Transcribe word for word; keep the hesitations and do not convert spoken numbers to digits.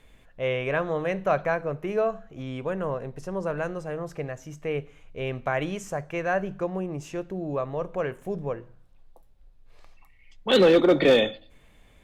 Eh, gran momento acá contigo y bueno, empecemos hablando, sabemos que naciste en París, ¿a qué edad y cómo inició tu amor por el fútbol? Bueno, yo creo que